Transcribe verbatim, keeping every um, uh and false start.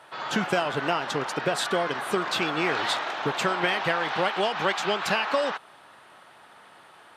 two thousand nine, so it's the best start in thirteen years. Return man Gary Brightwell breaks one tackle.